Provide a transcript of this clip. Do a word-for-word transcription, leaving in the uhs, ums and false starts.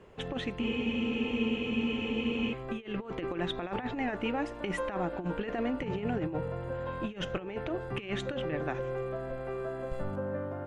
positivo y el bote con las palabras negativas estaba completamente lleno de moho. Y os prometo que esto es verdad.